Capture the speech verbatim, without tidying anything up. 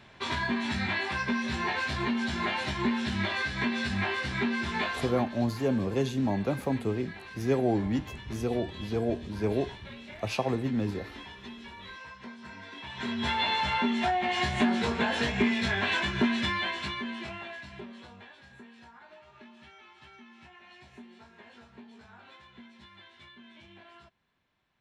quatre-vingt-onzième régiment d'infanterie zéro huit zéro zéro zéro à Charleville-Mézières.